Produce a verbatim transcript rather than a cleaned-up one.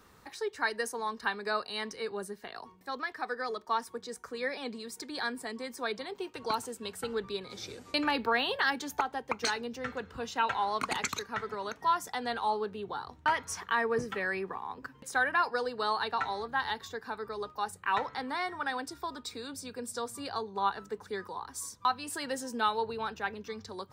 I actually tried this a long time ago and it was a fail. I filled my CoverGirl lip gloss, which is clear and used to be unscented, so I didn't think the glosses mixing would be an issue. In my brain, I just thought that the Dragon Drink would push out all of the extra CoverGirl lip gloss and then all would be well. But I was very wrong. It started out really well. I got all of that extra CoverGirl lip gloss out, and then when I went to fill the tubes, you can still see a lot of the clear gloss. Obviously, this is not what we want Dragon Drink to look